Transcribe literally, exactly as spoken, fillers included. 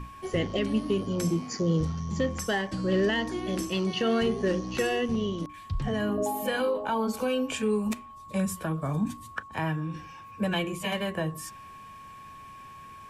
and everything in between. Sit back, relax, and enjoy the journey. Hello. So I was going through Instagram, um then I decided that